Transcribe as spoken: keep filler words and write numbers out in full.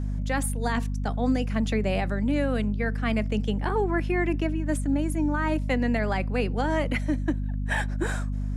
just left the only country they ever knew, and you're kind of thinking, oh, we're here to give you this amazing life. And then they're like, wait, what?